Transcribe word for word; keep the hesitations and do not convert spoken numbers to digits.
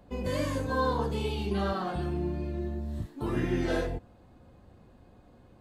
மோதினாலும் உள்ள